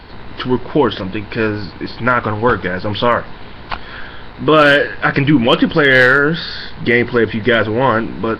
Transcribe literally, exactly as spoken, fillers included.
to record something because it's not gonna work, guys. I'm sorry, but I can do multiplayer gameplay if you guys want, but